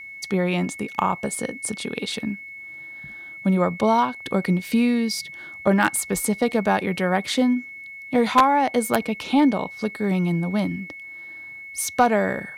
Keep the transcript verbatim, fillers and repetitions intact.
experience the opposite situation. When you are blocked or confused or not specific about your direction, your hara is like a candle flickering in the wind. Sputter,